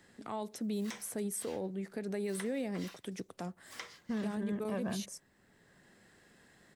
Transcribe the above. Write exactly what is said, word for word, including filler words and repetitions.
altı bin sayısı oldu. Yukarıda yazıyor ya hani kutucukta. Hı hı, yani böyle evet. bir şey.